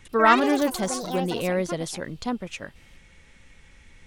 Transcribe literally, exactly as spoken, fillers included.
Barometers are tested when the air is at a certain temperature.